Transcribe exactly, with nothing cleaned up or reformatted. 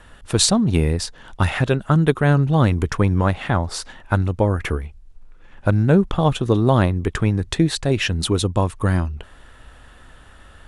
For some years I had an underground line between my house and laboratory, and no part of the line between the two stations was above ground.